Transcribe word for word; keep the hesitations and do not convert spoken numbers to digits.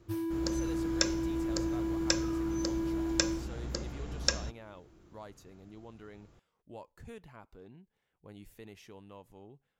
So there's some really details about what happens in the contract. So if, if you're just starting out writing and you're wondering what could happen when you finish your novel,